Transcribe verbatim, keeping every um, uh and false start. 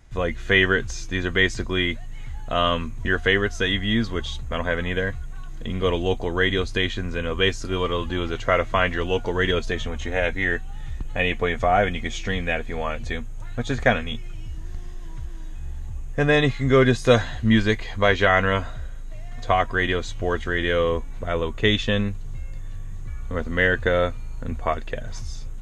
like favorites. These are basically um, your favorites that you've used, which I don't have any there. You can go to local radio stations, and it'll basically what it'll do is it'll try to find your local radio station, which you have here, ninety-eight point five, and you can stream that if you wanted to, which is kind of neat. And then you can go just to music by genre, talk radio, sports radio, by location, North America, and podcasts.